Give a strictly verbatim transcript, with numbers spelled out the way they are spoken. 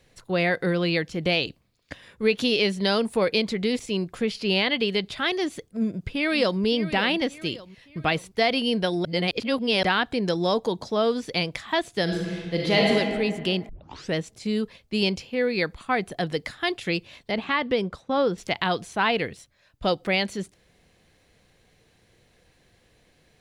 Square earlier today. Ricky is known for introducing Christianity to China's imperial Ming imperial, dynasty. Imperial, imperial. By studying the and adopting the local clothes and customs, the Jesuit priest gained access to the interior parts of the country that had been closed to outsiders. Pope Francis